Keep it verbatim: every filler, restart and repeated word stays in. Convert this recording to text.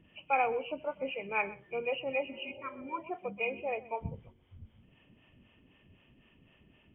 para uso profesional, donde se necesita mucha potencia de cómputo.